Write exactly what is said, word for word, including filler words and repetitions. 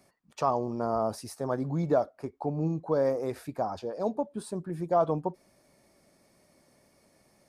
c'ha un uh, sistema di guida che comunque è efficace, è un po' più semplificato, un po'